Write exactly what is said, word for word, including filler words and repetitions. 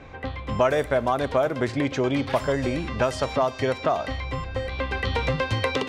बड़े पैमाने पर बिजली चोरी पकड़ ली, दस अफराद गिरफ्तार।